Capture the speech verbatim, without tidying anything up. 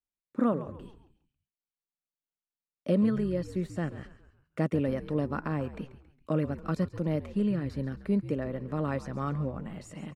Prologi. Emily ja Susanna, kätilöjä tuleva äiti, olivat asettuneet hiljaisina kynttilöiden valaisemaan huoneeseen.